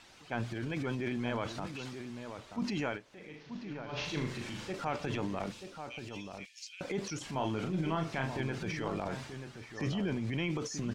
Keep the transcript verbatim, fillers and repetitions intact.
kentlerine gönderilmeye başlandı. Bu ticarette bu ticaret başlıca müttefik de Kartacalılar. Kartacalılar. Etrus mallarını Yunan kentlerine taşıyorlardı. Sicilya'nın güneybatısında